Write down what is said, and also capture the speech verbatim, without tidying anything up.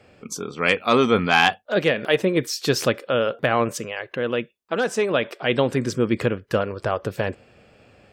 right? Other than that, again, I think it's just like a balancing act, right? Like, I'm not saying like I don't think this movie could have done without the fan.